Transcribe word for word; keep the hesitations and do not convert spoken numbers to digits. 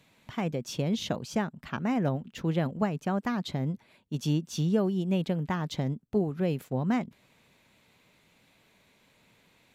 派的前首相卡麦隆出任外交大臣，以及极右翼内政大臣布瑞佛曼。